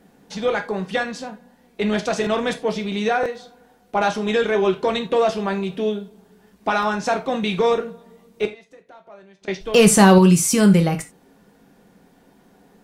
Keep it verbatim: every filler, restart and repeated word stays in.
Ha sido la confianza en nuestras enormes posibilidades para asumir el revolcón en toda su magnitud, para avanzar con vigor en esta etapa de nuestra historia. Esa abolición de la